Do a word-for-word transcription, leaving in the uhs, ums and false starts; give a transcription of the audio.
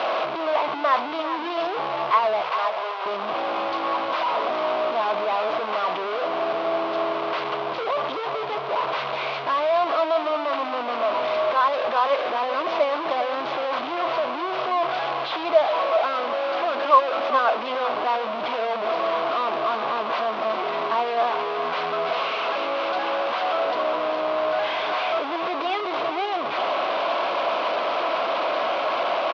You like my bling bling? I like my bling bling. Now the hours in my bed. Yes, yes, yes, yes. I am, oh no, no, no, no, no, no. Got it, got it, got it on film, got it on film. Beautiful, beautiful cheetah, um, fur coat. It's not real, that would be terrible. Um, um, um, um, um. I, uh,